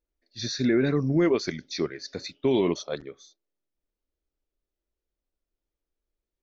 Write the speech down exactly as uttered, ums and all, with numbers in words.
y se celebraron nuevas elecciones casi todos los años.